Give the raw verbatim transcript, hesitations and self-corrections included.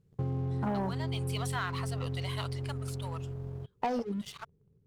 آه. أولًا أنتِ مثلًا على حسب قُلتِ لي إحنا قُلتِ لِك كان بفطار، ما أيوه. كنتش حابة